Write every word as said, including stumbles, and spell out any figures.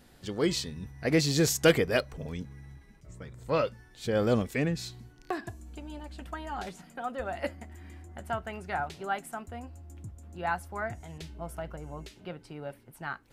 situation. I guess you're just stuck at that point. It's like, fuck. Should I let him finish? Give me an extra twenty dollars. I'll do it. That's how things go. You like something, you ask for it, and most likely we'll give it to you if it's not